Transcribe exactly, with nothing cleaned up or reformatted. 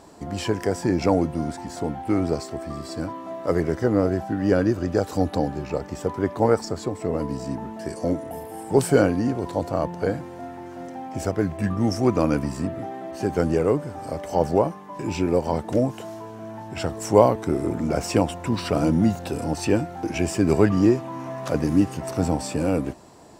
Michel Cassé et Jean Audouze, qui sont deux astrophysiciens, avec lesquels on avait publié un livre il y a trente ans déjà, qui s'appelait Conversations sur l'invisible. On refait un livre trente ans après, qui s'appelle Du nouveau dans l'invisible. C'est un dialogue à trois voix. Je leur raconte chaque fois que la science touche à un mythe ancien, j'essaie de relier à des mythes très anciens.